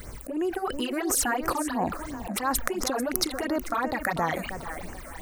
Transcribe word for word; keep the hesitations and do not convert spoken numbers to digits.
ᱩᱱᱤ ᱫᱚ ᱤᱨᱟᱹᱞ ᱥᱟᱭ ᱠᱷᱚᱱ ᱦᱚᱸ ᱡᱟᱹᱥᱛᱤ ᱪᱚᱞᱚᱛ ᱪᱤᱛᱟᱹᱨ ᱨᱮ ᱯᱟᱴ ᱟᱠᱟᱫᱟᱭ।